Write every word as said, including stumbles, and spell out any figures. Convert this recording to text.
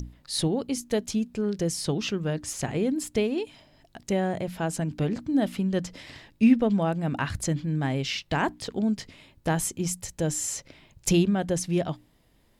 So ist der Titel des Social Work Science Day der F H Sankt Pölten. Er findet übermorgen am achtzehnten Mai statt und das ist das Thema, das wir auch